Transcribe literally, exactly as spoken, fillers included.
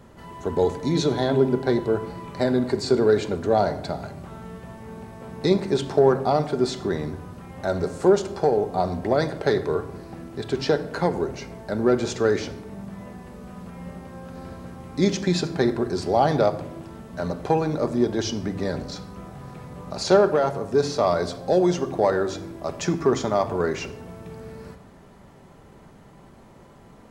for both ease of handling the paper and in consideration of drying time. Ink is poured onto the screen, and the first pull on blank paper is to check coverage and registration. Each piece of paper is lined up and the pulling of the edition begins. A serigraph of this size always requires a two-person operation.